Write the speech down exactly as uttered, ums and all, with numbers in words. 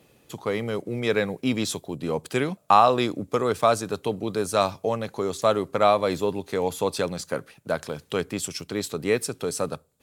koje imaju umjerenu i visoku dioptriju, ali u prvoj fazi da to bude za one koji ostvaruju prava iz odluke o socijalnoj skrbi. Dakle, to je tisuću tristo djece, to je sada